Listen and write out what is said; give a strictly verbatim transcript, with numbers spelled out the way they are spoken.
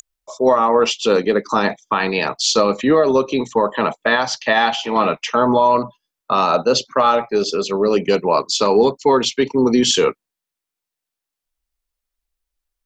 four hours to get a client financed. So if you are looking for kind of fast cash, you want a term loan, uh, this product is, is a really good one. So we'll look forward to speaking with you soon.